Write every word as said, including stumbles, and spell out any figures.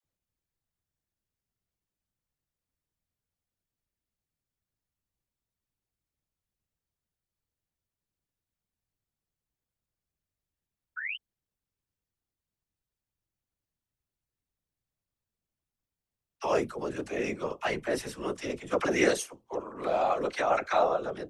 Hoy, como yo te digo, hay veces uno tiene que, yo aprendí eso por la, lo que abarcaba la,